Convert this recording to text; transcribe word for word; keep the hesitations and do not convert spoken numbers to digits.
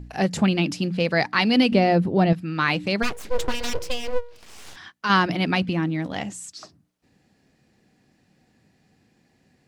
a twenty nineteen favorite. I'm going to give one of my favorites from twenty nineteen. Um, and it might be on your list.